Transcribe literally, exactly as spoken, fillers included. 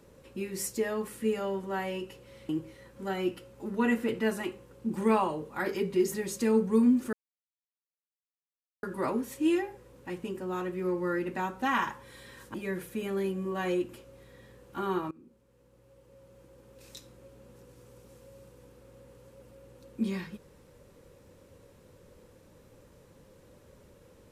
You still feel like, like, what if it doesn't grow? Are, is there still room for growth here? I think a lot of you are worried about that. You're feeling like, um, yeah.